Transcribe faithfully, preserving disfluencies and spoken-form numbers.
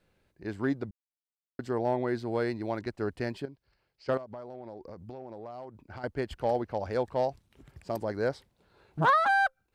is read the birds are a long ways away and you want to get their attention. Start out by blowing a, uh, blowing a loud, high-pitched call we call a hail call. Sounds like this.